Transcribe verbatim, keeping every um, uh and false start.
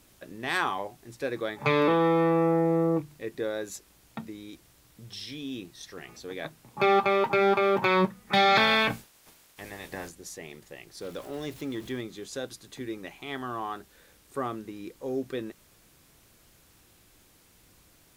But now, instead of going, it does the G string. So we got, and then it does the same thing. So the only thing you're doing is you're substituting the hammer-on from the open